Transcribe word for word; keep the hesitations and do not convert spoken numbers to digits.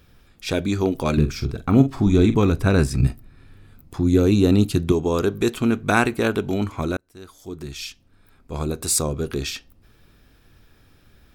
شبیه اون قالب شده. اما پویایی بالاتر از اینه. پویایی یعنی که دوباره بتونه برگرده به اون حالت خودش، به حالت سابقش.